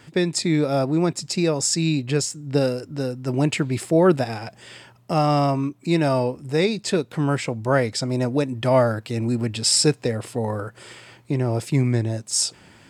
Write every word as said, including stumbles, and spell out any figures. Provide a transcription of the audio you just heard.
Been to, uh, we went to T L C just the, the, the winter before that. Um, you know, they took commercial breaks. I mean, it went dark and we would just sit there for, you know, a few minutes.